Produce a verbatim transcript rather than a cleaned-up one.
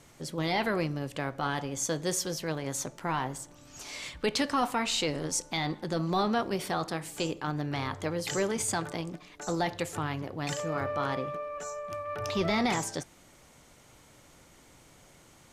whenever we moved our bodies, so this was really a surprise. We took off our shoes, and the moment we felt our feet on the mat, there was really something electrifying that went through our body. He then asked us,